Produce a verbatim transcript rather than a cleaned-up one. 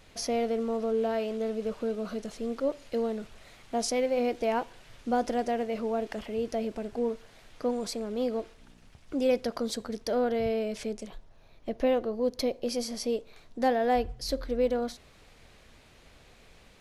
Ser del modo online del videojuego G T A cinco. Y bueno, la serie de G T A va a tratar de jugar carreritas y parkour con o sin amigos, directos con suscriptores, etcétera. Espero que os guste y si es así, dale a like, suscribiros.